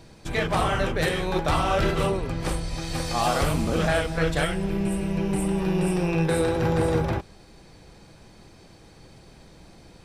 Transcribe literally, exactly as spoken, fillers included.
के बाण पे उतार दो, आरंभ है प्रचंड।